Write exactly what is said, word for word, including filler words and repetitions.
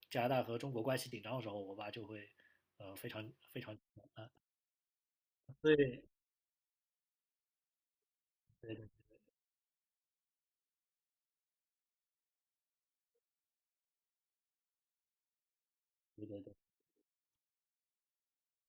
加拿大和中国关系紧张的时候，我爸就会呃非常非常啊，对对对对对对